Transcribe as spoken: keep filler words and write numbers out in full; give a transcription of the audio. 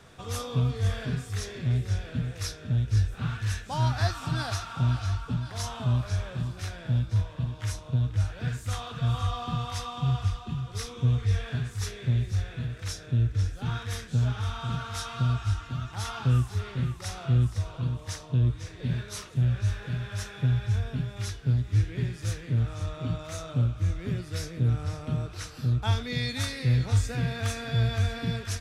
امیری حسین